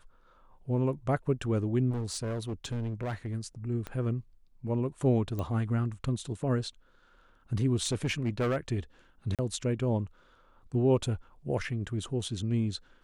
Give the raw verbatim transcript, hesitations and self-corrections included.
One looked backward to where the windmill sails were turning black against the blue of heaven. One looked forward to the high ground of Tunstall Forest, and he was sufficiently directed and held straight on, the water washing to his horse's knees,